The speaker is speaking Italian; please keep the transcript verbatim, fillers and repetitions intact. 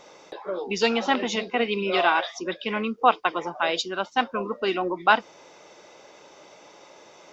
Bisogna sempre cercare di migliorarsi, perché non importa cosa fai, ci sarà sempre un gruppo di longobardi